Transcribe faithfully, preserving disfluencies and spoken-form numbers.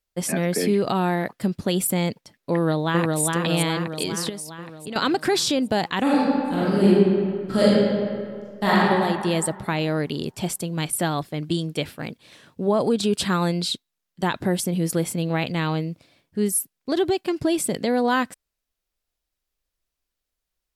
listeners who are complacent or relaxed, or relaxed and relaxed, it's just, relaxed. you know, I'm a Christian, but I don't uh, really put that whole idea as a priority, testing myself and being different. What would you challenge that person who's listening right now and who's a little bit complacent? They're relaxed.